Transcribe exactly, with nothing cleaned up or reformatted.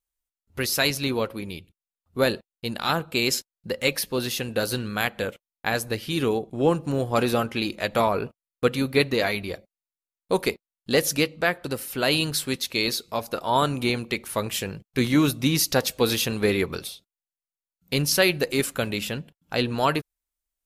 Precisely what we need. Well, in our case, the X position doesn't matter as the hero won't move horizontally at all, but you get the idea. Okay, let's get back to the flying switch case of the onGameTick function to use these touch position variables. Inside the if condition, I'll modify